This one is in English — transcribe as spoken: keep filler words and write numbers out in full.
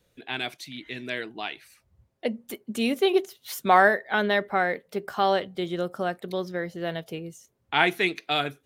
an N F T in their life. Do you think it's smart on their part to call it digital collectibles versus N F Ts? I think uh,